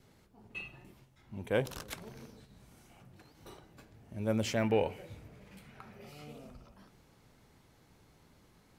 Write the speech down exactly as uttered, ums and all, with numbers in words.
Okay? And then the Chambord.